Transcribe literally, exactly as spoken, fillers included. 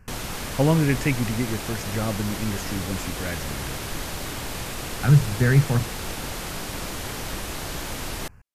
How long did it take you to get your first job in the industry once you graduated? I was very fortunate.